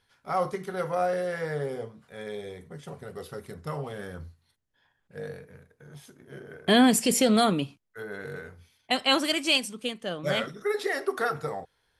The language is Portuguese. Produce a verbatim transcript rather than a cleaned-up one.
Ah, eu tenho que levar. É, é, como é que chama aquele negócio que faz quentão? É, é, Ah, esqueci o nome. é, É, é os ingredientes do quentão, é, é, né? o ingrediente do cantão.